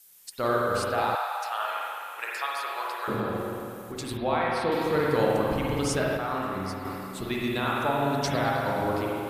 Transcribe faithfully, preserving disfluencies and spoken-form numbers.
Start or stop time when it comes to working remote, which is why it's so critical for people to set boundaries so they do not fall in the trap of working